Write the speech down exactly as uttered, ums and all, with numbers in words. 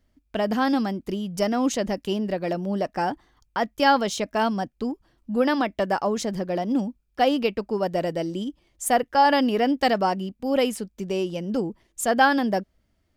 ಪ್ರಧಾನಮಂತ್ರಿ ಜನೌಷಧ ಕೇಂದ್ರಗಳ ಮೂಲಕ ಅತ್ಯಾವಶ್ಯಕ ಮತ್ತು ಗುಣಮಟ್ಟದ ಔಷಧಗಳನ್ನು ಕೈಗೆಟುಕುವ ದರದಲ್ಲಿ ಸರ್ಕಾರ ನಿರಂತರವಾಗಿ ಪೂರೈಸುತ್ತಿದೆ ಎಂದು ಸದಾನಂದ